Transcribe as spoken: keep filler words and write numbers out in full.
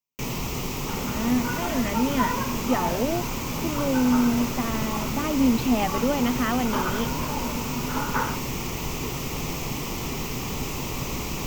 อาถ้าอย่างนั้นเนี่ยเดี๋ยวคุณลุงจะได้วีลแชร์ไปด้วยนะคะวันนี้